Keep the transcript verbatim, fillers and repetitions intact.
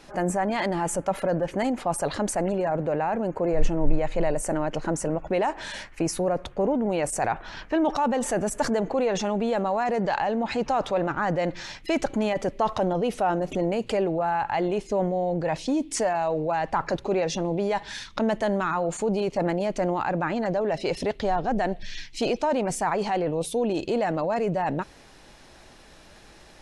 تنزانيا أنها ستفرض اثنين فاصلة خمسة مليار دولار من كوريا الجنوبية خلال السنوات الخمس المقبلة في صورة قروض ميسرة. في المقابل ستستخدم كوريا الجنوبية موارد المحيطات والمعادن في تقنية الطاقة النظيفة مثل النيكل والليثوموغرافيت. وتعقد كوريا الجنوبية قمة مع وفود ثمانية وأربعين دولة في إفريقيا غدا في إطار مساعيها للوصول إلى موارد